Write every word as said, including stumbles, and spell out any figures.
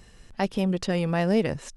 I came to tell you my latest.